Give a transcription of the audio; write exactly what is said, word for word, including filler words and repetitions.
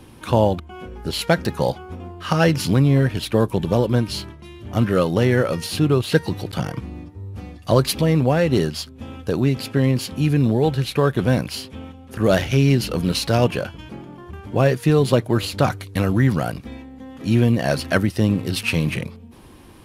called The Spectacle hides linear historical developments under a layer of pseudo-cyclical time. I'll explain why it is that we experience even world historic events through a haze of nostalgia, why it feels like we're stuck in a rerun, even as everything is changing.